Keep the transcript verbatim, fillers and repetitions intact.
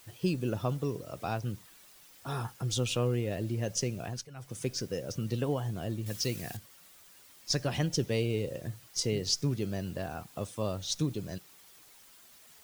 helt vildt humble, og bare sådan, ah, I'm so sorry, og alle de her ting, og han skal nok få fikset det, og sådan, det lover han, og alle de her ting, og så går han tilbage øh, til studiemanden der, og får studiemanden